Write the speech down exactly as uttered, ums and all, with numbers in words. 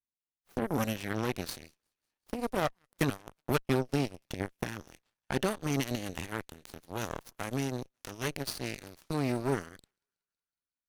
Third one is your legacy. Think about, you know, what you'll leave to your family. I don't mean any inheritance of wealth. I mean the legacy of who you were